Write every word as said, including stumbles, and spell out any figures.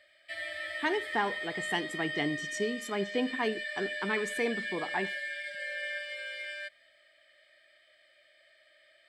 kind of felt like a sense of identity. So I think I, and, and I was saying before that I